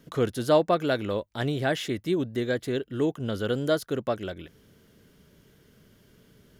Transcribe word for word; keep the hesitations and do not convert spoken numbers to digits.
खर्च जावपाक लागलो आनी ह्या शेती उद्देगाचेर लोक नजरअंदाज करपाक लागले.